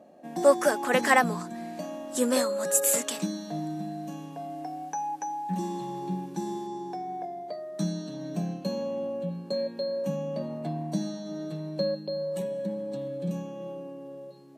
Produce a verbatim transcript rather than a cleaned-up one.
僕はこれからも夢を持ち続ける。